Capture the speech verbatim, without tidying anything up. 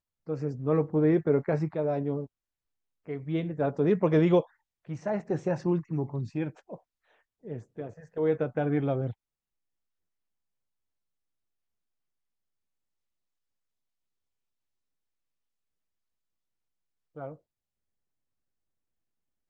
Entonces no lo pude ir, pero casi cada año que viene trato de ir, porque digo, quizá este sea su último concierto. Este, así es que voy a tratar de irlo a ver. Claro.